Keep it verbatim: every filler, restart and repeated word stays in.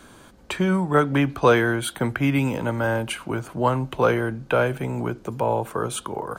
Two rugby players competing in a match with one player diving with the ball for a score.